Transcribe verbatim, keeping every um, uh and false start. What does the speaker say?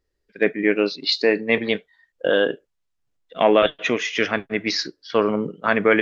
edebiliyoruz. İşte ne bileyim e, Allah'a çok şükür hani bir sorunum hani böyle